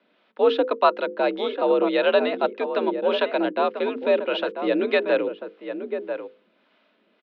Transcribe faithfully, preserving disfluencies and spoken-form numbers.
ಪೋಷಕ ಪಾತ್ರಕ್ಕಾಗಿ ಅವರು ಎರಡನೇ ಅತ್ಯುತ್ತಮ ಪೋಷಕ ನಟ ಫಿಲ್ಮ್ ಫೇರ್ ಪ್ರಶಸ್ತಿಯನ್ನು ಗೆದ್ದರು.